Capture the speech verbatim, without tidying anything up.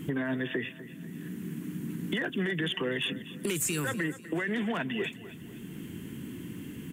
You know, and I say, you have to make this correction. Me too. When you want it.